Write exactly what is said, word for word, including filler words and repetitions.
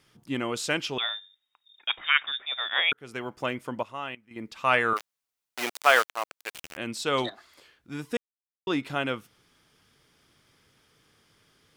you know, essentially because they were playing from behind the entire the entire competition. And so yeah. the thing really kind of